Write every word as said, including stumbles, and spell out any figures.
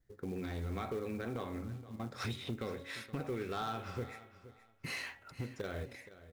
Có một ngày mà má tôi không đánh đòn nữa, má tôi rồi má tôi la thôi. Trời.